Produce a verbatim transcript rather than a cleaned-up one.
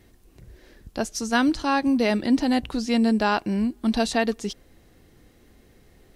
Das Zusammentragen der im Internet kursierenden Daten unterscheidet sich